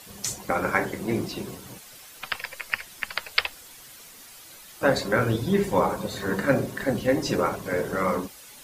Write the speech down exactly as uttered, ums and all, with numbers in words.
讲的还挺硬气的。带什么样的衣服啊？就是看看天气吧。对，然后